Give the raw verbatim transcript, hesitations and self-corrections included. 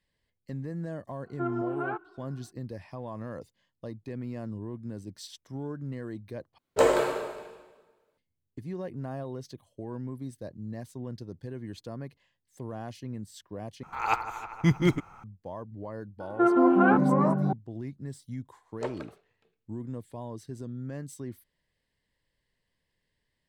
And then there are immoral plunges into hell on earth, like Demian Rugna's extraordinary gut. If you like nihilistic horror movies that nestle into the pit of your stomach, thrashing and scratching barbed-wired balls, this is the bleakness you crave. Rugna follows his immensely